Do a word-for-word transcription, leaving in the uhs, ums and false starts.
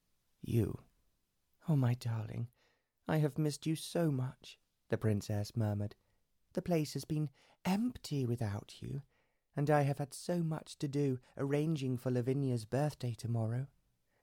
You. Oh, my darling, I have missed you so much, the princess murmured. The place has been empty without you, and I have had so much to do arranging for Lavinia's birthday tomorrow.